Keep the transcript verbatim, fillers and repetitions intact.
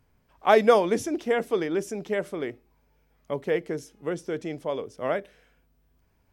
I know. Listen carefully. Listen carefully. Okay, because verse thirteen follows. All right?